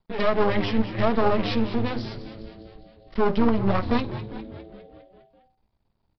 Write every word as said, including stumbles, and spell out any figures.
Adoration, adoration for this? For doing nothing?